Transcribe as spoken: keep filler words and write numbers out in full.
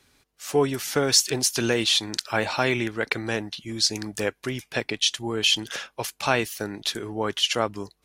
For your first installation, I highly recommend using their pre-packaged version of Python to avoid trouble.